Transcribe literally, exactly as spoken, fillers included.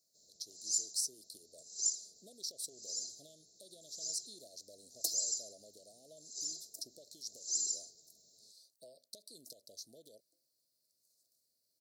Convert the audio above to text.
Segítségizők székében. Nem is a szóbelin, hanem egyenesen az írásbelin hasonlít el a magyar állam, így csupa kis betűvel. A tekintetes magyar